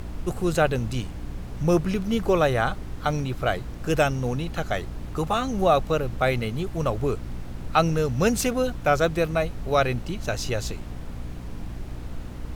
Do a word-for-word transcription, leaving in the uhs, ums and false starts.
दुखु जादों दि मोब्लिबनि गलाया आंनिफ्राय गोदान न'नि थाखाय गोबां मुवाफोर बायनायनि उनावबो आंनो मोनसेबो दाजाबदेरनाय वारेन्टी जासियासै।